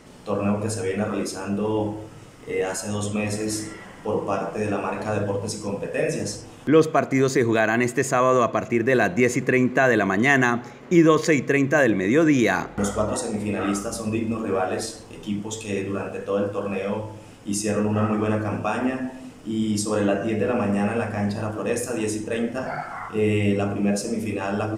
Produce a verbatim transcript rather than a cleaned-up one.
torneo que se viene realizando eh, hace dos meses por parte de la marca Deportes y Competencias. Los partidos se jugarán este sábado a partir de las diez y treinta de la mañana y doce y treinta del mediodía. Los cuatro semifinalistas son dignos rivales, equipos que durante todo el torneo hicieron una muy buena campaña, y sobre las diez de la mañana en la cancha de la Floresta, diez y treinta, eh, la primera semifinal la